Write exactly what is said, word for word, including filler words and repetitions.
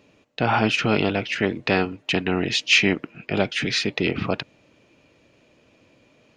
The hydroelectric dam generates cheap electricity for the